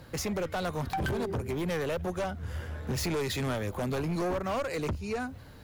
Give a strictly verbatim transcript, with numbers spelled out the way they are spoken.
Siempre están las constituciones porque viene de la época del siglo diecinueve, cuando el gobernador elegía